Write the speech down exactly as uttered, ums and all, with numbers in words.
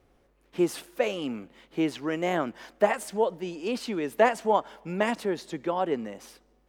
His fame, his renown. That's what the issue is. That's what matters to God in this.